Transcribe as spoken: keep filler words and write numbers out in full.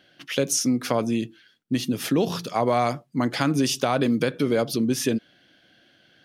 Plätzen quasi nicht eine Flucht, aber man kann sich da dem Wettbewerb so ein bisschen